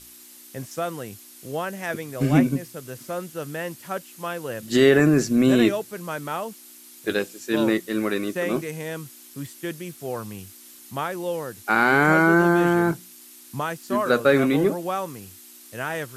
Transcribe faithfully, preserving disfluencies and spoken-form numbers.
And suddenly, one having the likeness of the sons of men touched my lips. Jaden Smith. Then I opened my mouth, Gracias, el, el morenito, saying ¿no? to him who stood before me, My Lord, ah, because of the vision, my sorrows have overwhelmed me, and I have